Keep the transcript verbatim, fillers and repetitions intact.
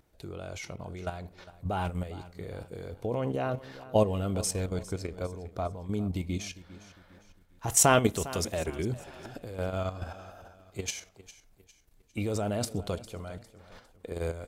tőle essen a világ bármelyik porondján. Arról nem beszélve, hogy Közép-Európában mindig is hát számított az erő, és igazán ezt mutatja meg